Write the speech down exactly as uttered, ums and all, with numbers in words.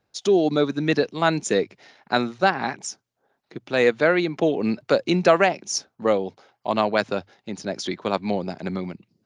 storm over the mid-Atlantic, and that could play a very important but indirect role on our weather into next week. We'll have more on that in a moment.